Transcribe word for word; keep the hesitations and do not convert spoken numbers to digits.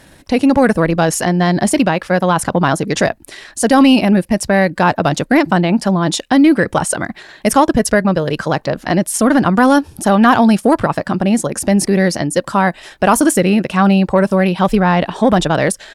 taking a Port Authority bus, and then a city bike for the last couple miles of your trip. So Domi and Move Pittsburgh got a bunch of grant funding to launch a new group last summer. It's called the Pittsburgh Mobility Collective, and it's sort of an umbrella. So not only for-profit companies like Spin Scooters and Zipcar, but also the city, the county, Port Authority, Healthy Ride, a whole bunch of others,